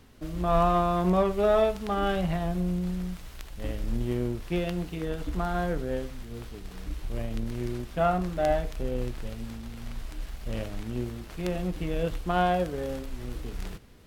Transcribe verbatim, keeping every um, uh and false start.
Mama, rub my hand, and you can kiss my red roses when you come back again. And you can kiss my red roses